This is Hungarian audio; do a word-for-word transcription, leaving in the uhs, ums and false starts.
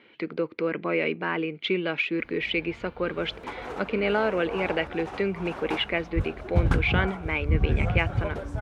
Dr. Bajai Bálint csillasürgősségi szakorvost, akinél arról érdeklődtünk, mikor is kezdődik pontosan, mely növények játszanak